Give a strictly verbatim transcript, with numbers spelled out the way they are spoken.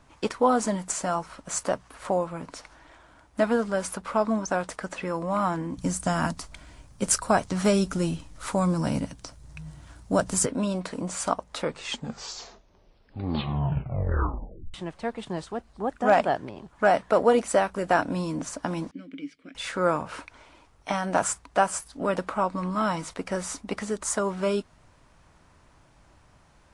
It was in itself a step forward. Nevertheless, the problem with Article three oh one is that it's quite vaguely formulated. What does it mean to insult Turkishness? Of Turkishness, what, what does right. that mean? Right, but what exactly that means, I mean, nobody's quite sure of. And that's that's where the problem lies, because because it's so vague.